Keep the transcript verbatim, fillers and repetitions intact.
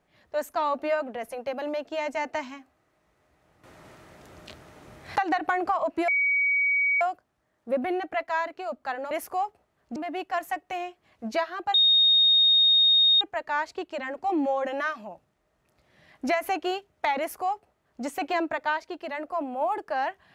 तो इसका उपयोग ड्रेसिंग टेबल में किया जाता है। तल दर्पण का उपयोग विभिन्न प्रकार के उपकरणों टेलीस्कोप में भी कर सकते हैं, जहां पर प्रकाश की किरण को मोड़ना हो, जैसे कि पेरिस्कोप, जिससे कि हम प्रकाश की किरण को मोड़कर